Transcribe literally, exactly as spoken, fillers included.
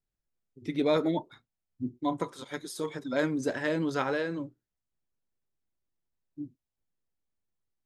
تيجي بقى ماما، مامتك تصحيك الصبح تبقى قايم زهقان وزعلان و...